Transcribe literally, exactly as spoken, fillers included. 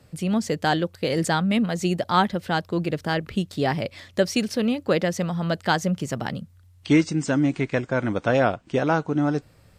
तंजीमों से ताल्लुक़ के इल्ज़ाम में मज़ीद आठ अफराद को गिरफ्तार भी किया है। तफसील सुनिए क्वेटा से मोहम्मद काजिम की ज़बानी। केच इंतजामिया के एहलकार ने बताया कि अलाक होने वाले